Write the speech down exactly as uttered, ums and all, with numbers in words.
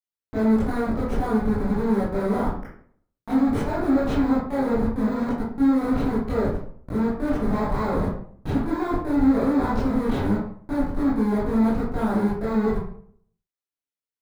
Then you find the child in the middle of the rock. And you try to let you look forward to the experiential death in the first of our hour. She could not find your own observation how freely of the magic body is buried.